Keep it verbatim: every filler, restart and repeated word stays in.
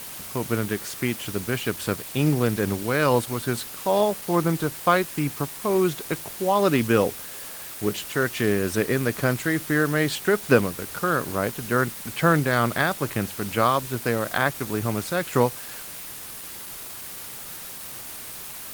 Pope Benedict's speech to the bishops of England and Wales was his call for them to fight the proposed Equality Bill, which churches in the country fear may strip them of their current right to turn, turn down applicants for jobs if they are actively homosexual.